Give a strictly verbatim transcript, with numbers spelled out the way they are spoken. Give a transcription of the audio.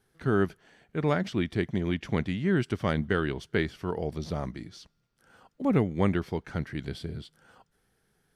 curve, it'll actually take nearly twenty years to find burial space for all the zombies. What a wonderful country this is.